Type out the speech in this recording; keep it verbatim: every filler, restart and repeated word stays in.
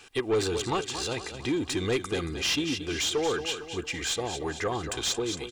It was as much as I could do to make them sheathe their swords, which you saw were drawn to slay me.